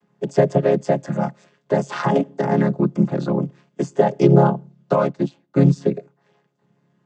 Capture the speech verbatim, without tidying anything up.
et cetera et cetera. Das Halten einer guten Person ist da immer deutlich günstiger.